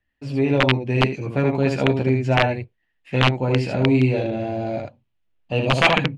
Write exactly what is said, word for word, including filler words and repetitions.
حاسس بإيه لو متضايق؟ فاهم كويس أوي طريقة زعلي، فاهم كويس أوي. آه، هيبقى صاحب